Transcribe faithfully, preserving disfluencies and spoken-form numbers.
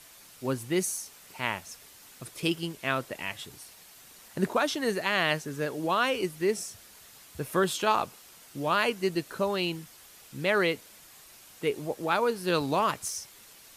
was this task of taking out the ashes. And the question is asked is that why is this the first job? Why did the Kohen merit, they, why was there lots